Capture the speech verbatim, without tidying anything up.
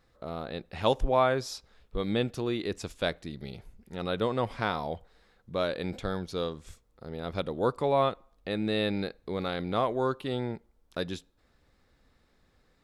uh, and health-wise, but mentally it's affecting me. And I don't know how, but in terms of, I mean, I've had to work a lot. And then when I'm not working, I just,